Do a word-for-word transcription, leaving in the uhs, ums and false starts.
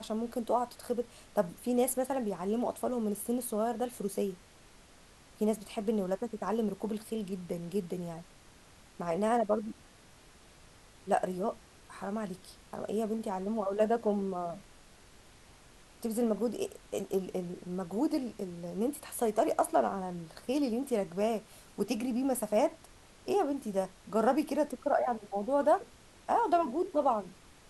عشان ممكن تقع تتخبط. طب في ناس مثلا بيعلموا اطفالهم من السن الصغير ده الفروسيه. في ناس بتحب ان ولادها تتعلم ركوب الخيل جدا جدا يعني. مع انها انا برضو. لا رياء. حرام عليكي، حرام ايه يا بنتي، علموا اولادكم. تبذل مجهود إيه؟ ال- ال- ال- المجهود ال- ال- ان انت تسيطري اصلا على الخيل اللي انت راكباه وتجري بيه مسافات. ايه يا بنتي ده، جربي كده تقراي عن الموضوع ده. اه ده مجهود طبعا.